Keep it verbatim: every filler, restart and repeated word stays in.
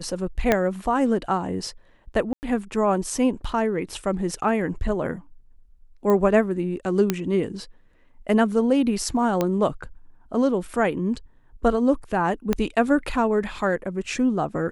of a pair of violet eyes that would have drawn Saint Pyrates from his iron pillar, or whatever the allusion is, and of the lady's smile and look, a little frightened, but a look that, with the ever-coward heart of a true lover,